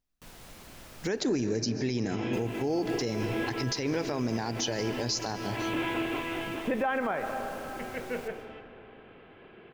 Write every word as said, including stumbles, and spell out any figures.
Rydw i wedi blino o bob dim ac yn teimlo fel mynd adre i fy ystafell. Kid Dynamite!